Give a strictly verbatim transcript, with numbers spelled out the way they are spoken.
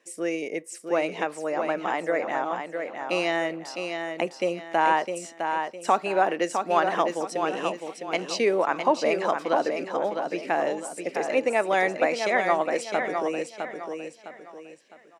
It's weighing heavily on my mind right now, and and I think that that talking about it is one helpful to me, and two I'm hoping helpful to other people, because if there's anything I've learned by sharing all of this publicly,